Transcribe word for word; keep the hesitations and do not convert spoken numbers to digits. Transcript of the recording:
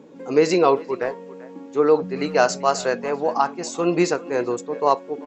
Amazing output है। जो लोग दिल्ली के आसपास रहते हैं वो आके सुन भी सकते हैं दोस्तों, तो आपको